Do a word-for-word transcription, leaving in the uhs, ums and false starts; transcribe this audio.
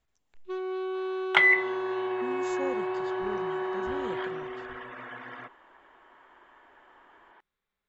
Ну, шарики, сборник, давай играть.